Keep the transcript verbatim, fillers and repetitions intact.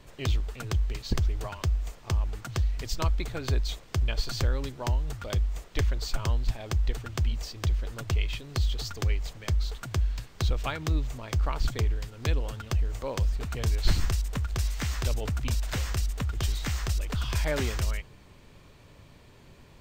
is, is basically wrong. Um, it's not because it's necessarily wrong, but different sounds have different beats in different locations, just the way it's mixed. So if I move my crossfader in the middle, and you'll hear both, you'll hear this double beat thing, which is like highly annoying.